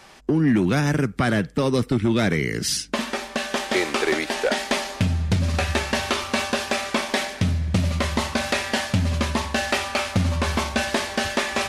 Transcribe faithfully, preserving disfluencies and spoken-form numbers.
Un lugar para todos tus lugares. Entrevista.